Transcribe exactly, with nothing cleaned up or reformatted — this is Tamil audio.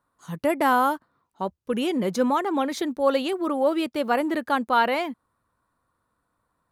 அடடா! அப்படியே நிஜமான மனுஷன் போலயே ஒரு ஓவியத்தை வரைந்து இருக்கான் பாரேன்.